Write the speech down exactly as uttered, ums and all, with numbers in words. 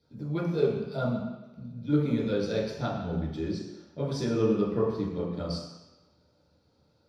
With the um, looking at those expat mortgages, obviously a lot of the property podcasts